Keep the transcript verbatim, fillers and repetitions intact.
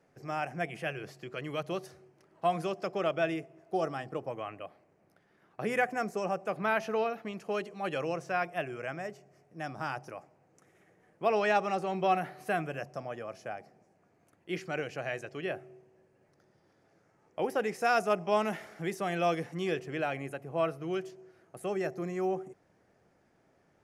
Már meg is előztük a nyugatot, hangzott a korabeli kormánypropaganda. A hírek nem szólhattak másról, mint hogy Magyarország előre megy, nem hátra. Valójában azonban szenvedett a magyarság. Ismerős a helyzet, ugye? A huszadik században viszonylag nyílt világnézeti harc dúlt a Szovjetunió